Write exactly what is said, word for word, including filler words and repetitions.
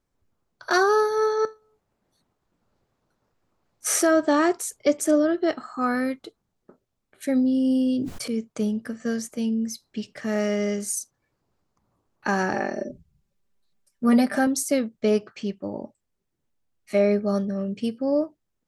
Um, so that's it's a little bit hard for me to think of those things because uh when it comes to big people, very well-known people.